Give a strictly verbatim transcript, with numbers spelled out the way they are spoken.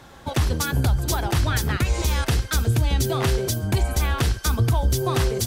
The mind sucks, what a why not? Right now, I'm a slam dunk this. This is how I'm a cold funk this.